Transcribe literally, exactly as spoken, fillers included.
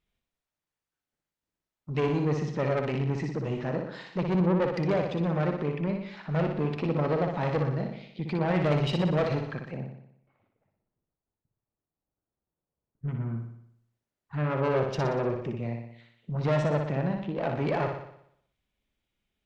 Daily basis पे, अगर आप डेली बेसिस पे दही खा रहे हो, लेकिन वो बैक्टीरिया एक्चुअली हमारे पेट में, हमारे पेट के लिए बहुत ज़्यादा फायदेमंद है, क्योंकि हमारे डाइजेशन में बहुत हेल्प करते हैं। हम्म। हाँ, वो अच्छा वाला बैक्टीरिया है। मुझे ऐसा लगता है ना कि अभी आप